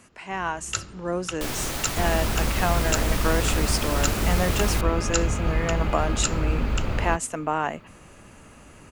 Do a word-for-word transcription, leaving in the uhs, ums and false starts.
passed roses at a counter in a grocery store, and they're just roses and they're in a bunch and we pass them by.